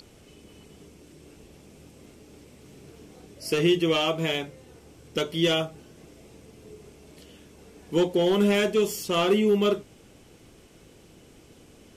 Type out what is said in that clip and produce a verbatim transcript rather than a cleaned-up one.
सही जवाब है तकिया। वो कौन है जो सारी उम्र